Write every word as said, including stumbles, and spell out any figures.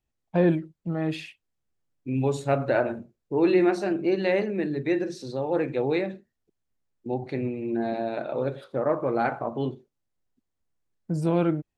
حلو ماشي. بص هبدأ أنا، تقول لي مثلا إيه العلم اللي بيدرس الظواهر الجوية؟ ممكن آه، أقول لك اختيارات ولا عارف على طول؟ الظواهر